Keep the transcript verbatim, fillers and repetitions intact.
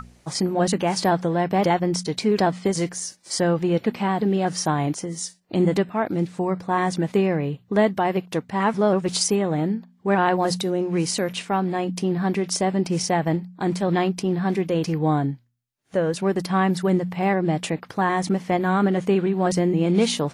Wilson was a guest of the Lebedev Institute of Physics, Soviet Academy of Sciences, in the Department for Plasma Theory, led by Viktor Pavlovich Selin, where I was doing research from nineteen seventy-seven until nineteen eighty-one. Those were the times when the parametric plasma phenomena theory was in the initial